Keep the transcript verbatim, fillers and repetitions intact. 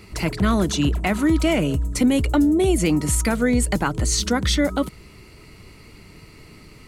Technology every day to make amazing discoveries about the structure of